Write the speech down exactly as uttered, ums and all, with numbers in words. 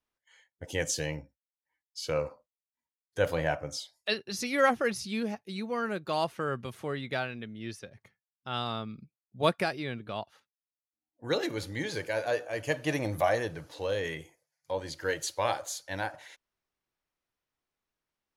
I can't sing. So definitely happens. Uh, so you referenced you you weren't a golfer before you got into music. Um, what got you into golf? Really, it was music. I, I I kept getting invited to play all these great spots, and I